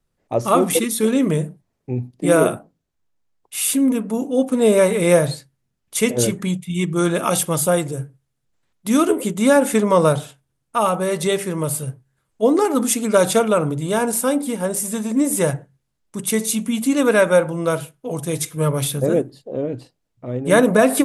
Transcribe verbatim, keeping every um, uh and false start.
Abi bir Aslında şey söyleyeyim mi? hı, dinliyorum. Ya şimdi bu OpenAI eğer Evet. ChatGPT'yi böyle açmasaydı, diyorum ki diğer firmalar, A, B, C firması, onlar da bu şekilde açarlar mıydı? Yani sanki hani siz de dediniz ya, bu ChatGPT ile beraber bunlar ortaya çıkmaya başladı. Evet. Evet. Aynen öyle. Yani belki